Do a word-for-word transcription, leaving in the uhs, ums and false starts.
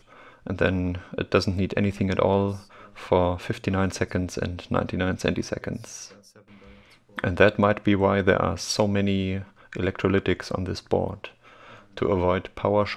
and then it doesn't need anything at all for fifty-nine seconds and ninety-nine centiseconds. And that might be why there are so many electrolytics on this board, to avoid power